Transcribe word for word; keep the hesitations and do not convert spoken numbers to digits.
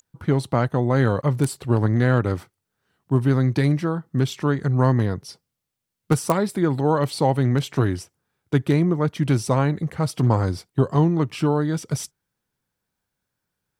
peels back a layer of this thrilling narrative, revealing danger, mystery, and romance. Besides the allure of solving mysteries, the game lets you design and customize your own luxurious aesthetic.